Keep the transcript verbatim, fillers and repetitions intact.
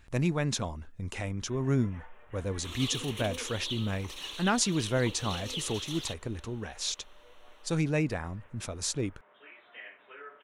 Then he went on and came to a room where there was a beautiful bed freshly made, and as he was very tired, he thought he would take a little rest. So he lay down and fell asleep.